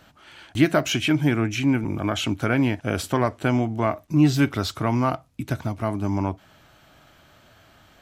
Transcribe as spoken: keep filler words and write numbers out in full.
Dieta przeciętnej rodziny na naszym terenie sto lat temu była niezwykle skromna i tak naprawdę monotonna.